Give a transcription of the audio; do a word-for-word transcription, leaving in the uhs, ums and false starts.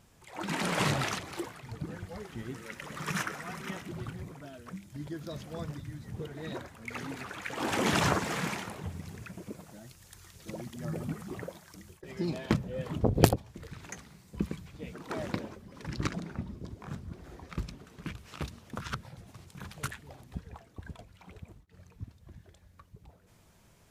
He gives us one to use to put it in. And we use it to okay. So we are fifteen. Okay,